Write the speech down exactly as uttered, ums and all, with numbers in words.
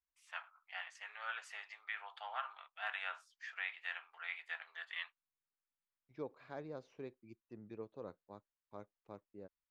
sevmem. Yani senin öyle sevdiğin bir rota var mı? Her yaz şuraya giderim, buraya giderim dediğin. Yok, her yaz sürekli gittiğim bir otorak farklı farklı farklı yer.